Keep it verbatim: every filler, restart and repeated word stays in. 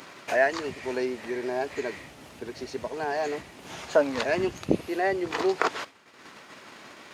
Ayan yung kulay green na yan, pinag, pinagsisibak na, ayan o. Saan yan? Ayan yung, tinayan yung blue.